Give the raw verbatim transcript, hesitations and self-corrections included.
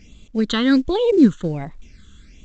which I don't blame you for.